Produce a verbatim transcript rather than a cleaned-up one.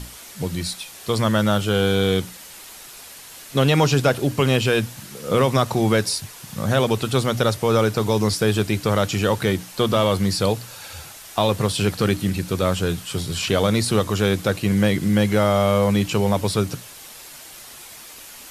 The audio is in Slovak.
odísť. To znamená, že no nemôžeš dať úplne, že rovnakú vec, no hej, lebo to, čo sme teraz povedali, to Golden State, že týchto hráči, že OK, to dáva zmysel, ale proste, že ktorý tým ti to dá, že čo šialení sú, akože taký me- mega, oný, čo bol naposledy